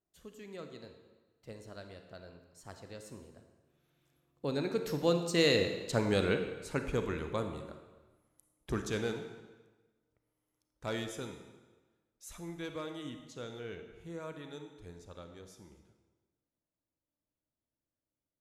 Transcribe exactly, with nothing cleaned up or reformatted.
소중히 여기는 된 사람이었다는 사실이었습니다. 오늘은 그 두 번째 장면을 살펴보려고 합니다. 둘째는 다윗은 상대방의 입장을 헤아리는 된 사람이었습니다.